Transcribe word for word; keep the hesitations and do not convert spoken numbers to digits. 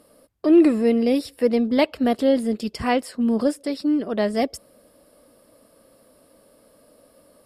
Ungewöhnlich für den Black Metal sind die teils humoristischen oder selbst